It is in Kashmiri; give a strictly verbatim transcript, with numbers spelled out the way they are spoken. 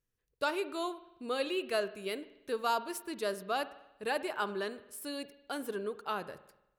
تۄہہِ گوٚو مٲلی غلطین تہٕ وابستہٕ جذبٲتী ردِعملن سۭتۍ أنزرُنُک عادت۔